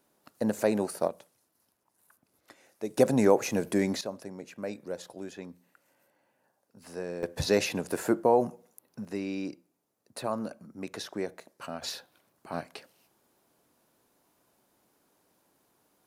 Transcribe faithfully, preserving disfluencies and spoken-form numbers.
In the final third, that given the option of doing something which might risk losing the possession of the football, they turn, make a square pass back.